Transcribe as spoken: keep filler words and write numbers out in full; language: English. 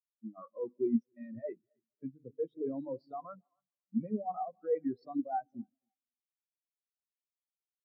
our Oakleys. And hey, since it's officially almost summer, you may want to upgrade your sunglasses